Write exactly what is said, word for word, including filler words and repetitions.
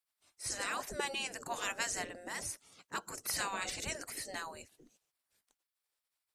Sebεa u tmanyin deg uɣerbaz alemmas akked tesεa u εecrin deg usnawyet.